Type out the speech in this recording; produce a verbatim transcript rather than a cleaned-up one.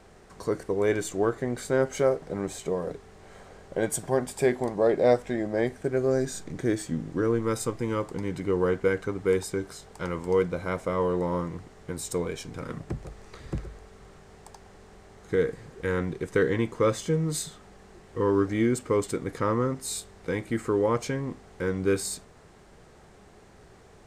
Click the latest working snapshot and restore it. And it's important to take one right after you make the device in case you really mess something up and need to go right back to the basics and avoid the half hour long installation time. Okay, and if there are any questions or reviews, post it in the comments. Thank you for watching, and this